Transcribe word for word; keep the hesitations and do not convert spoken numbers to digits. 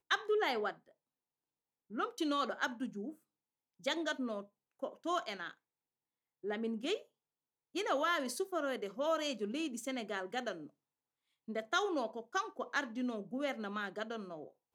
Abdoulaye Wade lomtinoɗo Abdou Diouf jangatno ko to ena Lamine Gueye ina wawi suforoyde hoorejo leydi Sénégal gadanno nde tawno ko kanko ardino gouvernement gadannowo